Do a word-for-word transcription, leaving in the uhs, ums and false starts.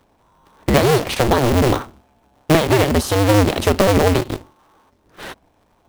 人也是万物嘛，每个人的心中也就都有理。